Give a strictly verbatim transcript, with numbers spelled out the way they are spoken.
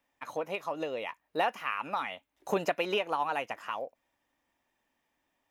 อนาคตให้เขาเลยอ่ะแล้วถามหน่อยคุณจะไปเรียกร้องอะไรจากเขา